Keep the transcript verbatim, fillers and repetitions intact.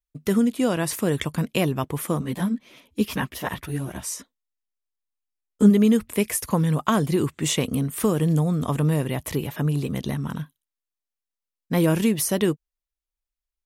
inte hunnit göras före klockan elva på förmiddagen är knappt värt att göras. Under min uppväxt kom jag nog aldrig upp ur sängen före någon av de övriga tre familjemedlemmarna. När jag rusade upp